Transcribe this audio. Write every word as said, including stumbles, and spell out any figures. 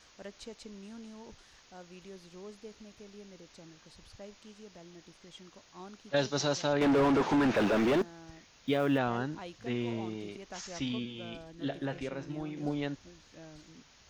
और अच्छे अच्छे न्यू न्यू वीडियोस रोज़ देखने के लिए मेरे चैनल को सब्सक्राइब कीजिए, बेल नोटिफिकेशन को ऑन कीजिए। La vez pasada estaba viendo un documental también y hablaban de si la, la Tierra es muy, muy,